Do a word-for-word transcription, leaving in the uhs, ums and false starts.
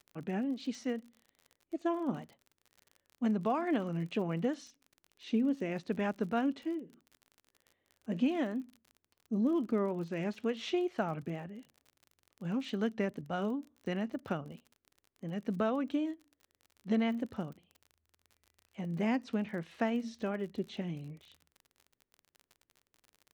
What about it? And she said, it's odd. When the barn owner joined us, she was asked about the bow too. Again, the little girl was asked what she thought about it. Well, she looked at the bow, then at the pony, then at the bow again, then at the pony. And that's when her face started to change.